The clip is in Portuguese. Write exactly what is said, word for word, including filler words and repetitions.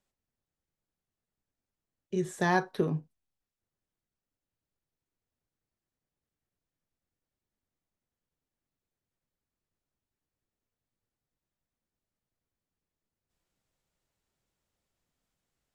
Exato.